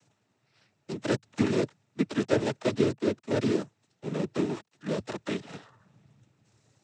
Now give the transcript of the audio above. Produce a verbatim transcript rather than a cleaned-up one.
Interpreta la calle de Acuario, un autobús lo atropella.